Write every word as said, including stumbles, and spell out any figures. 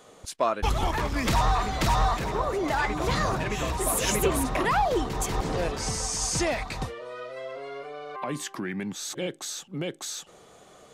Spotted. Oh la la! This is great! That is sick! Ice cream in six mix.